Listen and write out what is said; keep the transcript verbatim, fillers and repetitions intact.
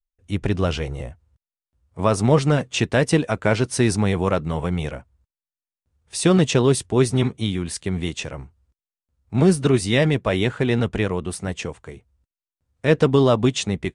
и предложения. Возможно, читатель окажется из моего родного мира. Все началось поздним июльским вечером. Мы с друзьями поехали на природу с ночевкой. Это был обычный пикник.